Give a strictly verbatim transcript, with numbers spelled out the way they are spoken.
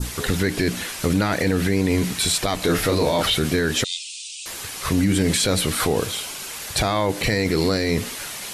were convicted of not intervening to stop their fellow officer Derek from using excessive force. Tao Kang Elaine